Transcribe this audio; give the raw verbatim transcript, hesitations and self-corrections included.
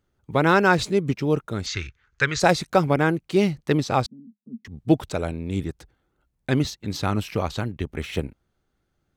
ونان آسہِ نہٕ بِچور کٲنسے تٔمِس آسہِ کانہہ ونان کینہہ تٔمِس آسہِ بُکھ ژلان نیٖرِتھ أمِس اِنسانس چھُ آسان ڈپریشن۔